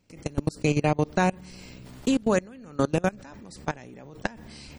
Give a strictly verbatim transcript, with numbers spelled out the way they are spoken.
que tenemos que ir a votar. Y bueno, y no nos levantamos para ir a votar.